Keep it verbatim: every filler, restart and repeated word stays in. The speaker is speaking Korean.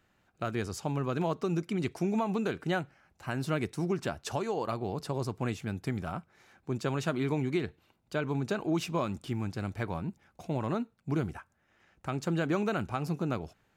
라디오에서 선물 받으면 어떤 느낌인지 궁금한 분들 그냥 단순하게 두 글자 저요라고 적어서 보내주시면 됩니다. 문자번호 샵 일공육일, 짧은 문자는 오십 원, 긴 문자는 백 원, 콩으로는 무료입니다. 당첨자 명단은 방송 끝나고